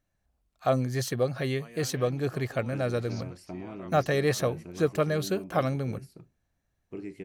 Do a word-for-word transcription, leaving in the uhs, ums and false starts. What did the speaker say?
आं जेसेबां हायो एसेबां गोख्रै खारनो नाजादोंमोन, नाथाय रेसाव जोबथारनायावसो थालांदोंमोन।